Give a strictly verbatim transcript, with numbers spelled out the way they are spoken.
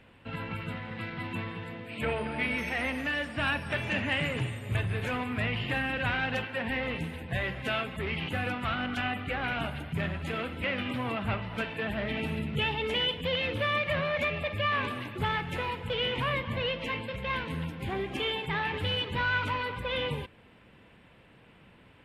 शोखी है, नजाकत है, नजरों में शरारत है, ऐसा भी शर्माना क्या, कह दो कि मोहब्बत है। कहने की जरूरत क्या, बातों की हकीकत क्या, झलके ना निगाहों से।